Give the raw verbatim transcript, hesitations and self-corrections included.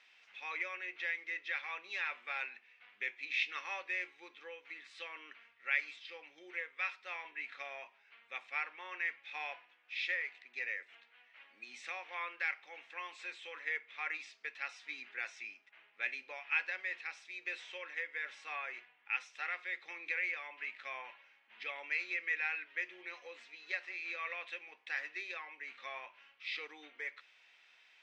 پایان جنگ جهانی اول به پیشنهاد وودرو ویلسون رئیس جمهور وقت آمریکا و فرمان پاپ شکل گرفت. میثاق آن در کنفرانس صلح پاریس به تصویب رسید، ولی با عدم تصویب صلح ورسای از طرف کنگره آمریکا، جامعه ملل بدون عضویت ایالات متحده آمریکا شروع به